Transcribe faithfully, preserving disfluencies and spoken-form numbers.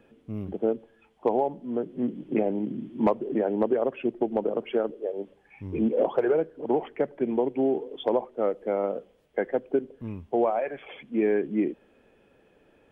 انت فاهم؟ فهو يعني ما يعني ما بيعرفش يطلب، ما بيعرفش يعني مم. خلي بالك روح كابتن برضو صلاح ك ك ككابتن هو عارف ي... ي...